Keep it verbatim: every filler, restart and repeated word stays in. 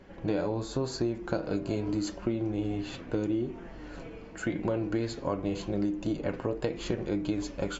They are also safeguards against discriminatory treatment based on nationality and protection against